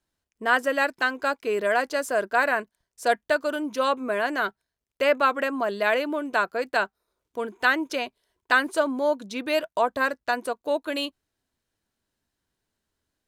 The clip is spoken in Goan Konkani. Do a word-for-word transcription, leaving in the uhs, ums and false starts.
नाजाल्यार तांकां केरळाच्या सरकारान सट्ट करून जॉब मेळना ते बाबडे मल्याळी म्हूण दाखयता पूण तांचें तांचो मोग जिबेर ओंठार तांचो कोंकणी